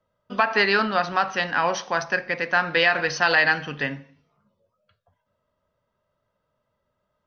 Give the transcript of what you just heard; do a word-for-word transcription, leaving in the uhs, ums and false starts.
bat ere ondo asmatzen ahozko azterketetan behar bezala erantzuten.